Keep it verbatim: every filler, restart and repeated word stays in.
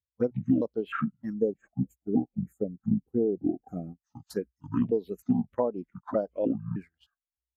Developers should embed scripts directly from comparable accounts that enables a third party to track all users.